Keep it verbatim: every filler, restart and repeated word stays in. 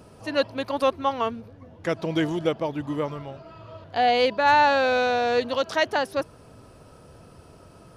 C'est notre mécontentement. Hein. Qu'attendez-vous de la part du gouvernement ? Eh ben, euh, une retraite à soixante